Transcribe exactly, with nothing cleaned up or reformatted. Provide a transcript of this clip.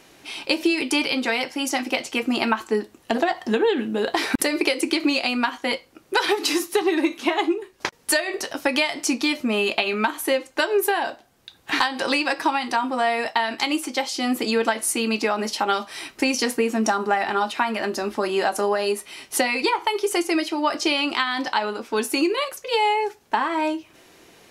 If you did enjoy it, please don't forget to give me a math don't forget to give me a math I've just done it again. Don't forget to give me a massive thumbs up and leave a comment down below. Um, any suggestions that you would like to see me do on this channel, please just leave them down below and I'll try and get them done for you as always. So yeah, thank you so so much for watching and I will look forward to seeing you in the next video. Bye!